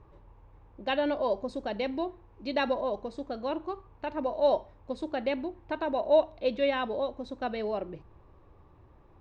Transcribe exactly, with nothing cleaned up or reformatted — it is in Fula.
gadano o ko suka debbo, diɗaɓo o ko suka gorko, tataɓo o ko suka debbo, tataɓo o e joyaɓo o ko sukaɓe worɓe.